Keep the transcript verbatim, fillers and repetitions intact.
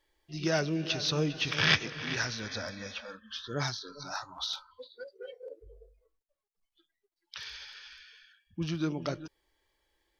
دیگه از اون کسایی که خیلی حضرت علی اکبر دوست داره حضرت زهراست. وجود مقدس